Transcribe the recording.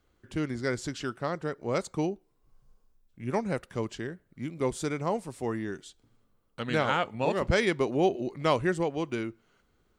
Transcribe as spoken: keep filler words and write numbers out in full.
Two, and he's got a six-year contract. Well, that's cool. You don't have to coach here. You can go sit at home for four years. I mean, no, I, multiple- we're going to pay you, but we'll no. Here's what we'll do.